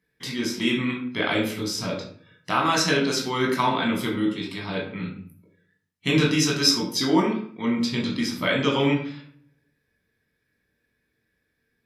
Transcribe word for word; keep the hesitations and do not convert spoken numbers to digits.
das Leben beeinflusst hat. Damals hätte das wohl kaum einer für möglich gehalten. Hinter dieser Disruption und hinter dieser Veränderung